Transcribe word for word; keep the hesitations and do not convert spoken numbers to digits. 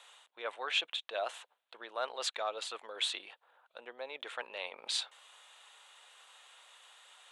We have worshipped Death, the relentless goddess of mercy, under many different names.